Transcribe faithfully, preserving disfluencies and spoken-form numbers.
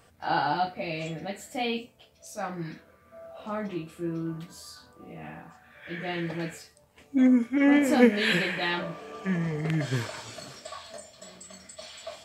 Uh, okay, let's take some hearty foods. Yeah. Again, let's put some meat in them.